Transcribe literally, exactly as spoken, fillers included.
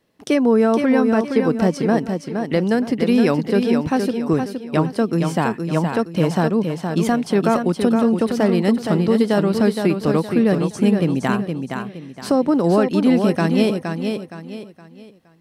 함께 모여 훈련받지 못하지만 렘넌트들이 영적인 파수꾼, 영적 의사, 영적 대사로 이삼칠과 오천 종족 살리는 전도제자로 설 수 있도록 훈련이 진행됩니다. 수업은 오월 일일 개강에